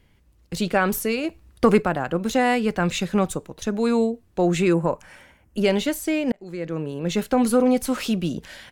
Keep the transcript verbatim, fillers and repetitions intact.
Říkám si, to vypadá dobře, je tam všechno, co potřebuju, použiju ho. Jenže si neuvědomím, že v tom vzoru něco chybí.